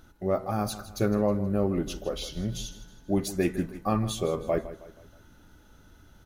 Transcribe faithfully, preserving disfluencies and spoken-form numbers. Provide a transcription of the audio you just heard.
were asked general knowledge questions which they could answer by